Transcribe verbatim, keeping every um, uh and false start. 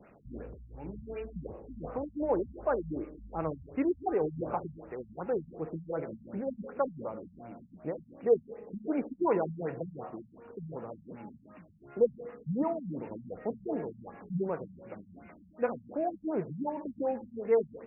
本当に、そのやっぱり、あの、昼までおかしくて、例えばこうしていただけど、非常に臭くなるんですね。で、ここに火をやんないものがそうなんですね。で、美容部がもうほとんど昼までですから。だから、こういう美容的教育で、